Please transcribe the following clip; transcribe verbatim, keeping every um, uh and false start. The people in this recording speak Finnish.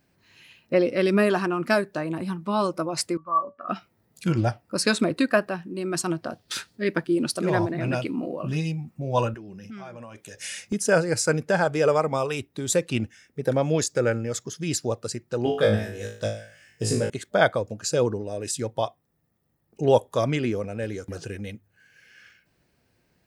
Eli, eli meillähän on käyttäjinä ihan valtavasti valtaa. Kyllä. Koska jos me ei tykätä, niin me sanotaan, että pff, eipä kiinnosta, minä Joo, menen jonnekin muualle. Niin, muualle duuniin, hmm. aivan oikein. Itse asiassa niin tähän vielä varmaan liittyy sekin, mitä mä muistelen joskus viisi vuotta sitten lukeneeni, että esimerkiksi pääkaupunkiseudulla olisi jopa luokkaa miljoona neliömetrin niin